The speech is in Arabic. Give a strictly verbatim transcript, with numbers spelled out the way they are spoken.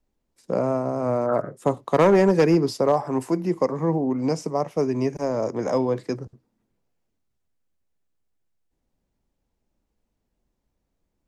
ف... فقرار يعني غريب الصراحة، المفروض يقرروا والناس تبقى عارفة دنيتها من الأول كده.